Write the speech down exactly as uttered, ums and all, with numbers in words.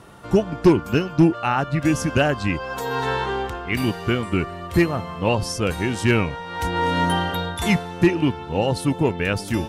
contornando a adversidade e lutando pela nossa região e pelo nosso comércio